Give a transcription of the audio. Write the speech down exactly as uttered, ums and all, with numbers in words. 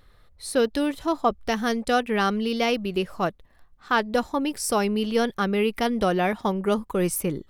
চতুৰ্থ সপ্তাহান্তত ৰামলীলাই বিদেশত সাত দশমিক ছয় মিলিয়ন আমেৰিকান ডলাৰ সংগ্ৰহ কৰিছিল।